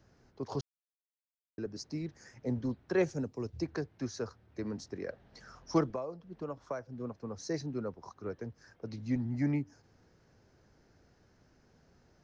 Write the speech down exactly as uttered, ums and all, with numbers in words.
tot hulle bestuur en doeltreffende politieke toesig demonstreer. Voorbouend op die twintig vyf-en-twintig tot twintig ses en twintig begroting wat in Junie